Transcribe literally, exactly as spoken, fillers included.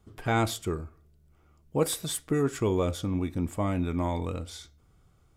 Pastor, what's the spiritual lesson we can find in all this?